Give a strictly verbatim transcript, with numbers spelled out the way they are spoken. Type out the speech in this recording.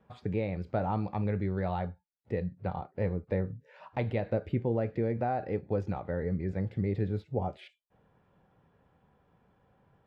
the games, but I'm I'm gonna be real. I did not. It was they. I get that people like doing that. It was not very amusing to me to just watch